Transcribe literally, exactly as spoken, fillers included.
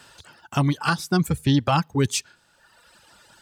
and we asked them for feedback, which